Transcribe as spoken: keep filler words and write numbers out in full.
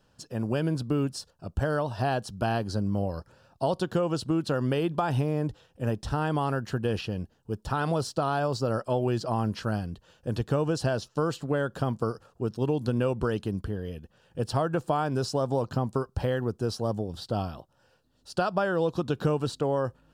and women's boots, apparel, hats, bags, and more. Altacovis boots are made by hand in a time-honored tradition with timeless styles that are always on trend. And Tecovas has first wear comfort with little to no break-in period. It's hard to find this level of comfort paired with this level of style. Stop by your local Tecovas store